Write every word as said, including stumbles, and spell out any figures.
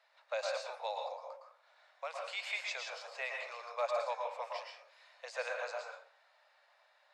by a simple wall clock. One of the key features of the ten kilo capacitive opera function is that it has a